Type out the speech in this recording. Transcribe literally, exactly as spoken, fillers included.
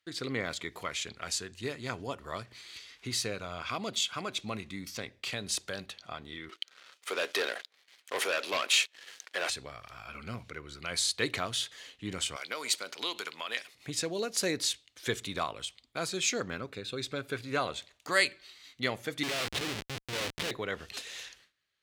He said, let me ask you a question. I said, yeah, yeah, what, Roy? He said, uh, how much how much money do you think Ken spent on you for that dinner or for that lunch? And I said, well, I don't know, but it was a nice steakhouse, you know, so I know he spent a little bit of money. He said, well, let's say it's fifty dollars. I said, sure, man, okay, so he spent fifty dollars. Great, you know, fifty dollars, take whatever.